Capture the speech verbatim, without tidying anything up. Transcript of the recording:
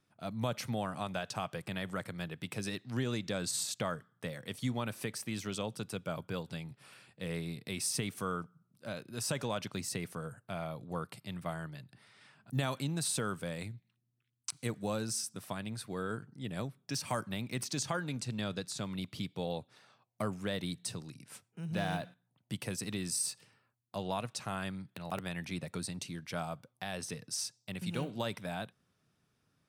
uh, much more on that topic, and I recommend it because it really does start there. If you want to fix these results, it's about building a a safer, uh, a psychologically safer uh, work environment. Now, in the survey, it was, the findings were, you know, disheartening. It's disheartening to know that so many people are ready to leave. Mm-hmm. That because it is a lot of time and a lot of energy that goes into your job as is. And if you mm-hmm. don't like that,